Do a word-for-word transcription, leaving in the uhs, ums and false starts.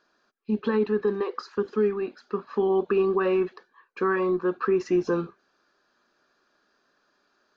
He played with the Knicks for three weeks before being waived during the preseason.